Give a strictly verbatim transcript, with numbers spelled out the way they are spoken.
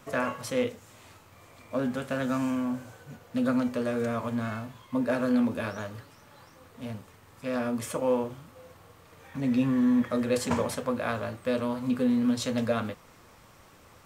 Kasi although talagang nagangad talaga ako na mag-aral na mag-aral. Ayan. Kaya gusto ko naging aggressive ako sa pag-aral pero hindi ko naman siya nagamit.